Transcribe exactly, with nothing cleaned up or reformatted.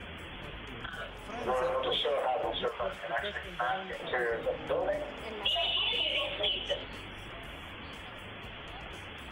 Room to show how the surplus can actually map the interiors of the building.